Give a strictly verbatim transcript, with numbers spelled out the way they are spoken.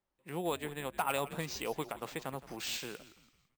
如果就是那种大量喷血，我会感到非常的不适。